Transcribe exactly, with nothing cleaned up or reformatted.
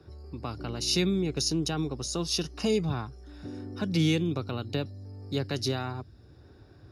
bakala shim ya kesenjam ke pesau sirkai ba hadien bakala dep ya kajab